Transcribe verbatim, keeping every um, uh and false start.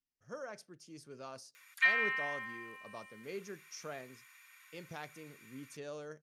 her expertise with us and with all of you about the major trends impacting retailer